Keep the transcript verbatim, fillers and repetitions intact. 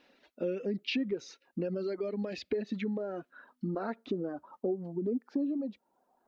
uh, antigas, né? Mas agora uma espécie de uma máquina, ou nem que seja